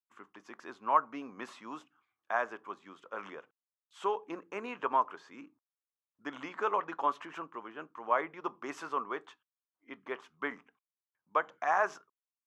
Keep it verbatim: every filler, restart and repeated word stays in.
fifty-six is not being misused as it was used earlier. So in any democracy, the legal or the constitutional provision provide you the basis on which it gets built. But as